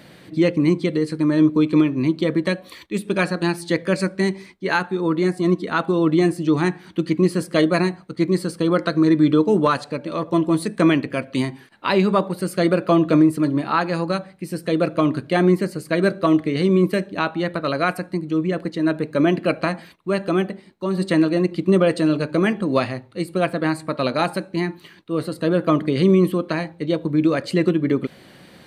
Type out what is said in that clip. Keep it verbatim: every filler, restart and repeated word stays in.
किया कि नहीं किया, देख सकते हैं मेरे में कोई कमेंट नहीं किया अभी तक। तो इस प्रकार से आप यहाँ से चेक कर सकते हैं कि आपकी ऑडियंस यानी कि आपके ऑडियंस जो हैं तो कितने सब्सक्राइबर हैं और कितने सब्सक्राइबर तक मेरी वीडियो को वॉच करते हैं और कौन कौन से कमेंट करते हैं। आई होप आपको सब्सक्राइबर काउंट का मीन समझ में आ गया होगा कि सब्सक्राइबर काउंट का क्या मीन्स है। सब्सक्राइबर काउंट का यही मीन्स है कि आप यह पता लगा सकते हैं कि जो भी आपके चैनल पर कमेंट करता है वह कमेंट कौन से चैनल का यानी कितने बड़े चैनल का कमेंट हुआ है। तो इस प्रकार से आप यहाँ से पता लगा सकते हैं। तो सब्सक्राइबर काउंट का यही मीन्स होता है। यदि आपको वीडियो अच्छी लगे तो वीडियो को